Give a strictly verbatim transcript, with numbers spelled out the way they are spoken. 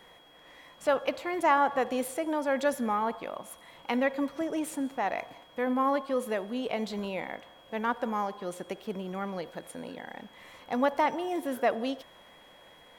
So it turns out that these signals are just molecules, and they're completely synthetic. They're molecules that we engineered. They're not the molecules that the kidney normally puts in the urine. And what that means is that we